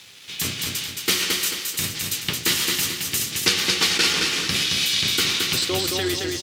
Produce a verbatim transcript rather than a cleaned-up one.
The Storm Series